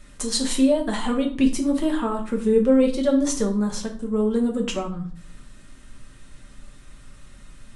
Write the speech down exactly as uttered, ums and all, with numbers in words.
To Sophia, the hurried beating of her heart reverberated on the stillness like the rolling of a drum.